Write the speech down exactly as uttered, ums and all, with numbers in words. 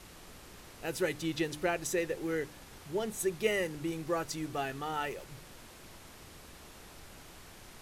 That's right, D-Gens. Proud to say that we're once again being brought to you by my